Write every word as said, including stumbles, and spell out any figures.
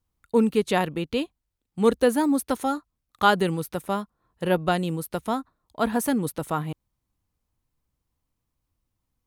ان کے چار بیٹے مرتضیٰ مصطفیٰ، قادر مصطفیٰ، ربانی مصطفیٰ اور حسن مصطفیٰ ہیں۔